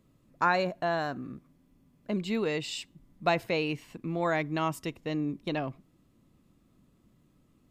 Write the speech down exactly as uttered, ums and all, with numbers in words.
I um, am Jewish by faith, more agnostic than, you know,